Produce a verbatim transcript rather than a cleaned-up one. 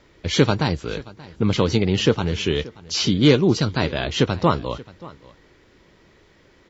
示范带子。那么首先给您示范的是企业录像带的示范段落。